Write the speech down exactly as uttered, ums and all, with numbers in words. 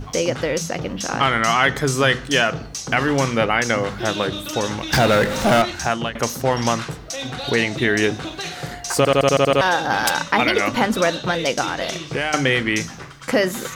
they get their second shot. I don't know. I cause like yeah, everyone that I know had like four had a uh, had like a four month waiting period. So uh, I, I think it know. depends where when they got it. Yeah, maybe. Cause